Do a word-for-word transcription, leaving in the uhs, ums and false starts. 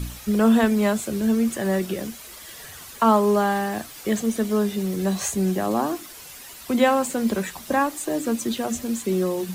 mnohem, měla jsem mnohem víc energie. Ale já jsem se vyloženě nasnídala, udělala jsem trošku práce, zacvičila jsem si jogu.